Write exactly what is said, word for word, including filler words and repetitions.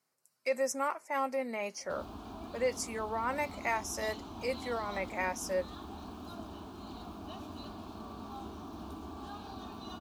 It is not found in nature, but its uronic acid, iduronic acid.